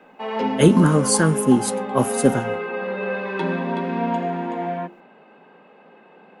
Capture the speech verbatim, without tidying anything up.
eight miles southeast of Savannah.